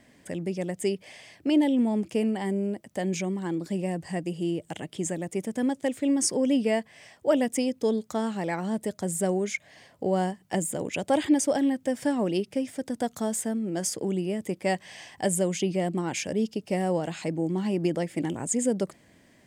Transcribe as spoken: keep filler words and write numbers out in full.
السلبية التي من الممكن أن تنجم عن غياب هذه الركيزة التي تتمثل في المسؤولية والتي تلقى على عاتق الزوج والزوجة. طرحنا سؤالنا التفاعلي: كيف تتقاسم مسؤولياتك الزوجية مع شريكك؟ ورحبوا معي بضيفنا العزيز الدكتور